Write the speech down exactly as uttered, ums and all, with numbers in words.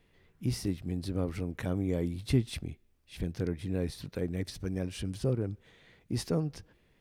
istnieć między małżonkami a ich dziećmi. Święta Rodzina jest tutaj najwspanialszym wzorem i stąd